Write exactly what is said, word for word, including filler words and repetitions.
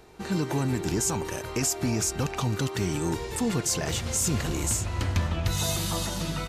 සිංහල ගුවන්විදුලිය සමග S B S dot com dot A U forward slash sinhalese